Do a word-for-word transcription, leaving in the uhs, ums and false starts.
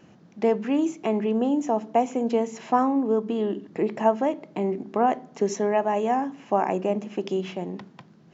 Debris and remains of passengers found will be recovered and brought to Surabaya for identification.